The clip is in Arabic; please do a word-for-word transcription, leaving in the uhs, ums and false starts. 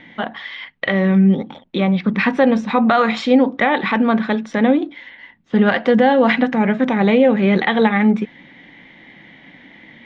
أم، يعني كنت حاسة ان الصحاب بقى وحشين وبتاع لحد ما دخلت ثانوي. في الوقت ده واحدة اتعرفت عليا وهي الأغلى عندي.